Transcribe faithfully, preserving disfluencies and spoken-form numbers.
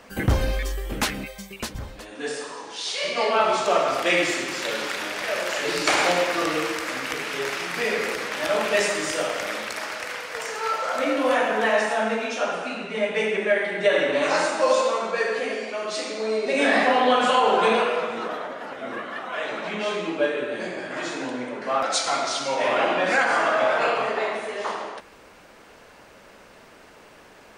Listen, shit. You know why we start this basic service, man? This is home good and take care of you bills. Now don't mess this up, man. Man, you know what happened last time, nigga? You tried to feed the damn baby American deli, man. How supposed to know the baby can't eat no chicken wings? Nigga, you four months old, nigga. You know you do better than that. You just want me to buy. I'm trying to smoke right now.